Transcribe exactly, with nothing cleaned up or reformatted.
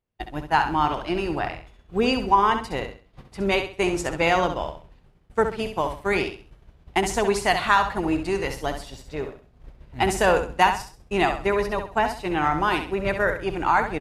with that model anyway. We wanted to make things available for people free. And so we said, how can we do this? Let's just do it. And so that's, you know, there was no question in our mind. We never even argued